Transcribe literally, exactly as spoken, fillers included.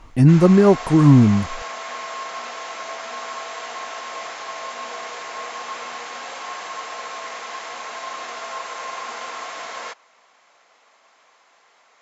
In the milk room.